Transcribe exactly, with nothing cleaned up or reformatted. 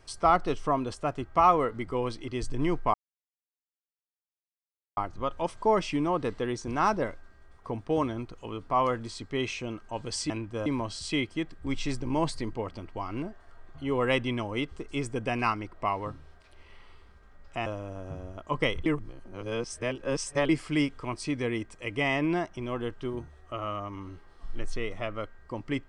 started from the static power because it is the new part. But of course you know that there is another component of the power dissipation of a C M O S circuit, which is the most important one. You already know it, is the dynamic power. Uh, okay, uh, briefly consider it again in order to, um, let's say, have a complete